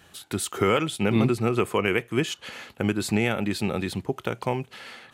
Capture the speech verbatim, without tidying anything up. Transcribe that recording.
des Curls, nennt man das, ne, so vorne wegwischt, damit es näher an diesen, an diesen Puck da kommt.